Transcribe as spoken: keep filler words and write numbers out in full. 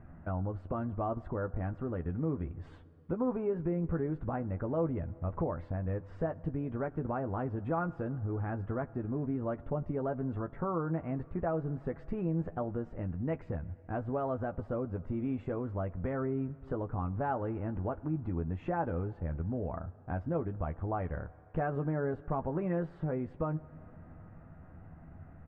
Realm of SpongeBob SquarePants-related movies. The movie is being produced by Nickelodeon, of course, and it's set to be directed by Liza Johnson, who has directed movies like twenty eleven's Return and two thousand sixteen's Elvis and Nixon, as well as episodes of T V shows like Barry, Silicon Valley, and What We Do in the Shadows, and more, as noted by Collider. Kazimierz Propolinas, a Sponge...